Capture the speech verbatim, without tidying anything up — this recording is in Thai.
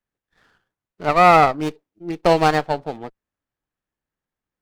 แล้วก็มีมีโตมาเนี่ยผมผม